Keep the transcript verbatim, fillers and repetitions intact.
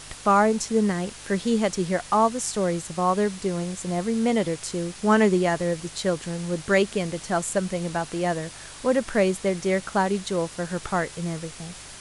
far into the night, for he had to hear all the stories of all their doings, and every minute or two one or the other of the children would break in to tell something about the other, or to praise their dear Cloudy Jewel for her part in everything.